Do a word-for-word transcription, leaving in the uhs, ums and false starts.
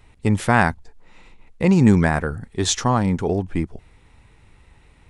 In fact, any new matter is trying to old people.